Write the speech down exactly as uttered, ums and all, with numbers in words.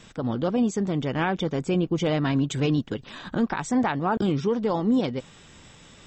că moldovenii sunt în general cetățenii cu cele mai mici venituri, încasând anual în jur de o mie de